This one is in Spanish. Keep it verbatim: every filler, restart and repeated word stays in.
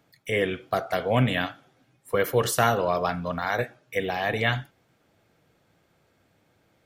El "Patagonia" fue forzado a abandonar el área.